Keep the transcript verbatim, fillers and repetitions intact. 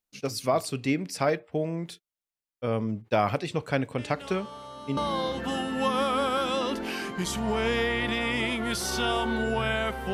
Das war zu dem Zeitpunkt, ähm, da hatte ich noch keine Kontakte. In All the world is waiting somewhere for